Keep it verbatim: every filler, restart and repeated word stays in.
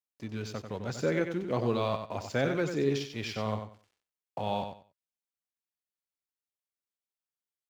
időszakról beszélgetünk, ahol a, a szervezés és a, a